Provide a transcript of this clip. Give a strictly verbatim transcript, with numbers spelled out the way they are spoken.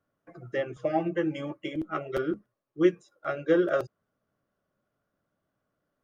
then formed a new team, Angle, with Angle as